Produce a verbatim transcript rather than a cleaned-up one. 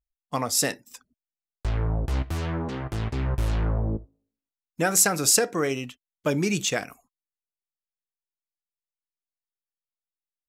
on a synth. Now the sounds are separated by MIDI channel.